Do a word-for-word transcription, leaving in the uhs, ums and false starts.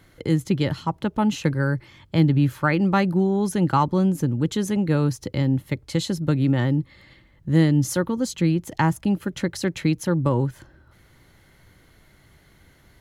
is to get hopped up on sugar and to be frightened by ghouls and goblins and witches and ghosts and fictitious boogeymen, then circle the streets asking for tricks or treats or both.